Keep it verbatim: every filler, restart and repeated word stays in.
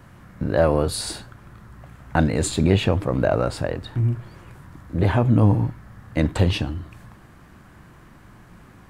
there was an instigation from the other side. Mm-hmm. They have no intention